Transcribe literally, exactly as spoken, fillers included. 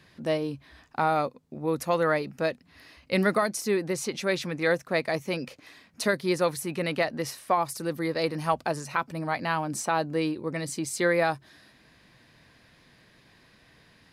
they uh, will tolerate. But in regards to this situation with the earthquake, I think Turkey is obviously going to get this fast delivery of aid and help as is happening right now. And sadly, we're going to see Syria